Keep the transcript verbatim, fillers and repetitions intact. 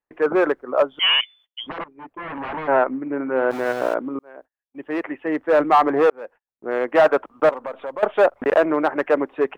كذلك الاشجار الزيتون معناها من من النفايات اللي يسيب فيها المعمل هذا قاعده تضر برشا برشا، لانه نحن كمتساكنين